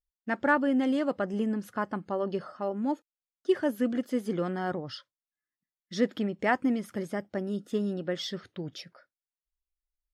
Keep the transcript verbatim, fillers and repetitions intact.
Направо и налево по длинным скатам пологих холмов тихо зыблется зеленая рожь. Жидкими пятнами скользят по ней тени небольших тучек.